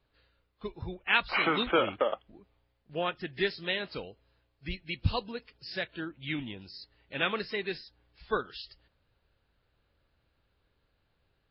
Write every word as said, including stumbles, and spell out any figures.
who, who absolutely want to dismantle the, the public sector unions. And I'm going to say this first.